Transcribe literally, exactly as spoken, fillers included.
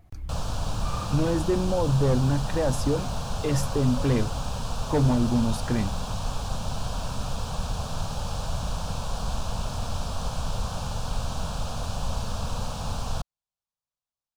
No es de moderna creación este empleo, como algunos creen.